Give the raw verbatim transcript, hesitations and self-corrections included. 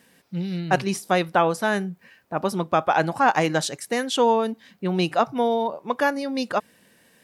Mm. At least five thousand. Tapos magpapaano ka, eyelash extension, yung makeup mo. Magkano yung makeup?